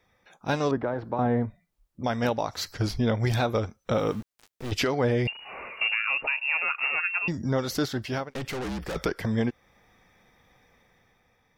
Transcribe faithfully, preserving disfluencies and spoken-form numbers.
I know the guys by my mailbox because, you know, we have a, a H O A. You notice this, if you have an H O A, you've got that community